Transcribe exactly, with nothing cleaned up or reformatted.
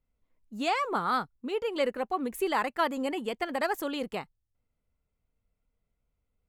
ஏம்மா மீட்டிங்ல இருக்கறப்போ மிக்ஸில அரைக்காதீங்கன்னு எத்தன தடவ சொல்லிருக்கேன்.